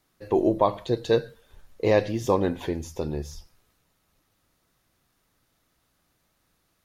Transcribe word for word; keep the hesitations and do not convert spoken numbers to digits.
beobachtete er die Sonnenfinsternis.